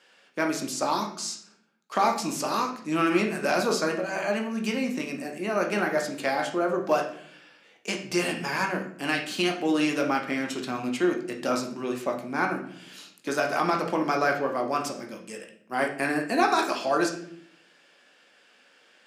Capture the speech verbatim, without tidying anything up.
Got me some socks, Crocs and socks. You know what I mean? That's what's funny. But I, I didn't really get anything. And, and you know, again, I got some cash, whatever. But it didn't matter. And I can't believe that my parents were telling the truth. It doesn't really fucking matter. Because I'm at the point in my life where if I want something, I go get it. Right? And and I'm not the hardest.